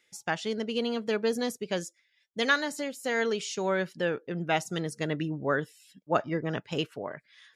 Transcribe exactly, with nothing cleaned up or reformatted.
especially in the beginning of their business, because they're not necessarily sure if the investment is going to be worth what you're going to pay for.